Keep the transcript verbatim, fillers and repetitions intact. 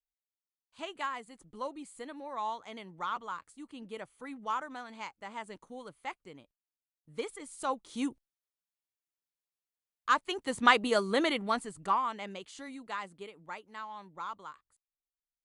Hey guys, it's Bloby Cinnamoroll, and in Roblox you can get a free watermelon hat that has a cool effect in it. This is so cute. I think this might be a limited once it's gone, and make sure you guys get it right now on Roblox.